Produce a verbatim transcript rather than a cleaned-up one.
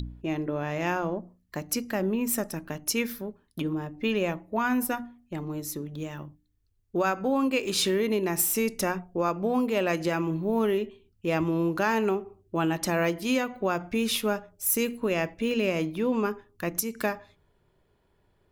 ya ndoa yao katika misa takatifu Jumapili ya kwanza ya mwezi ujao. Wabunge ishirini na sita wa Bunge la Jamhuri ya Muungano wanatarajia kuapishwa siku ya pili ya juma katika